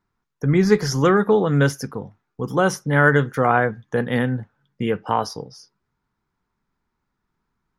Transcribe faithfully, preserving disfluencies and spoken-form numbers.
The music is lyrical and mystical, with less narrative drive than in "The Apostles".